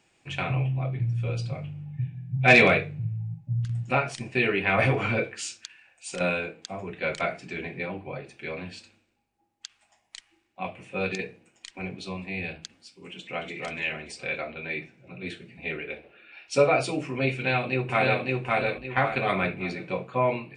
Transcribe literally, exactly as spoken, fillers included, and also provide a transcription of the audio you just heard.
channel like we did the first time. Anyway, that's in theory how it works. So I would go back to doing it the old way, to be honest. I preferred it when it was on here, so we'll just drag it down there instead underneath, and at least we can hear it then. So that's all from me for now. Neil Paddock, Neil Paddock, how can I make music dot com.